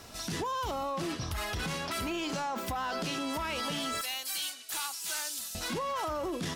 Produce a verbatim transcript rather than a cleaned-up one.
Whoa, nigga fucking white, we sending cops and whoa.